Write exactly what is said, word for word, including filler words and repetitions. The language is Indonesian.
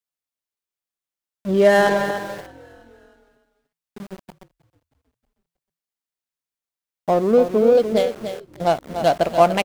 Iya. Kalau dulu dulu nggak nggak terkonek.